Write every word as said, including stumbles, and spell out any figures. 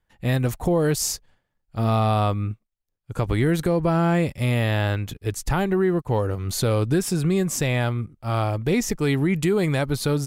And of course, um, a couple years go by and it's time to re-record them. So this is me and Sam uh, basically redoing the episodes